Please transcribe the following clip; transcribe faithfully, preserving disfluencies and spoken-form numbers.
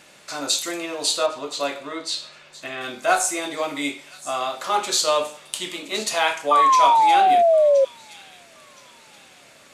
kind of stringy little stuff, looks like roots, and that's the end you want to be uh, conscious of keeping intact while you're chopping the onion.